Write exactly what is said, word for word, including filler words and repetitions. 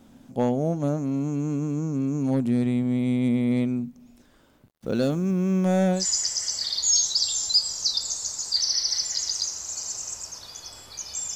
قوما مجرمين فلما